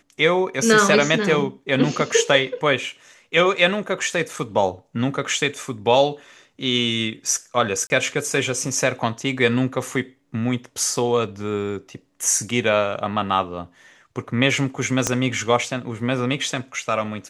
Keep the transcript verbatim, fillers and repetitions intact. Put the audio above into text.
Eu, eu Não, isso sinceramente, não. eu, eu nunca gostei. Pois, eu, eu nunca gostei de futebol. Nunca gostei de futebol. E se- olha, se queres que eu seja sincero contigo, eu nunca fui muito pessoa de, tipo, de seguir a, a manada. Porque mesmo que os meus amigos gostem, os meus amigos sempre gostaram muito de